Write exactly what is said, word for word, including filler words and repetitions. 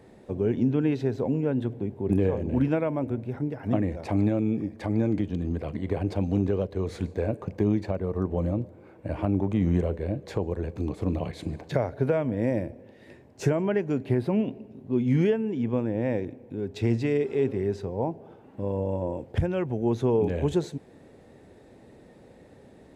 을 인도네시아에서 억류한 적도 있고 그래서 네, 네. 우리나라만 그렇게 한 게 아닙니다. 아니 작년 작년 기준입니다. 이게 한참 문제가 되었을 때 그때의 자료를 보면 한국이 유일하게 처벌을 했던 것으로 나와 있습니다. 자, 그 다음에 지난번에 그 개성 그 유엔 이번에 그 제재에 대해서 어, 패널 보고서 네. 보셨습니까?